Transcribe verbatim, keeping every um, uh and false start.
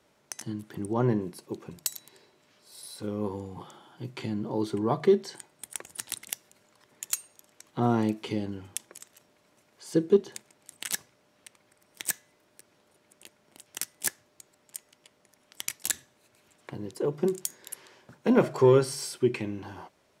and pin one, and it's open. So I can also rock it. I can zip it. And it's open. And of course we can